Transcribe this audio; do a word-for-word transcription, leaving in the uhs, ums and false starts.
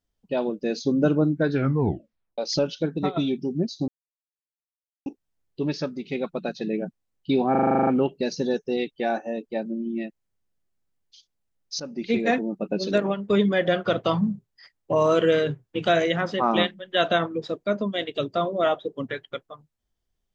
क्या बोलते हैं, सुंदरबन का जो है सर्च करके देखो हाँ। यूट्यूब में, तुम्हें सब दिखेगा, पता चलेगा कि वहाँ लोग कैसे रहते हैं, क्या है क्या नहीं है, सब ठीक दिखेगा, है, तुम्हें पता चलेगा। सुंदरवन को ही मैं डन करता हूँ। और निकल यहाँ से हाँ प्लान बन जाता है हम लोग सबका, तो मैं निकलता हूँ और आपसे कांटेक्ट करता हूँ।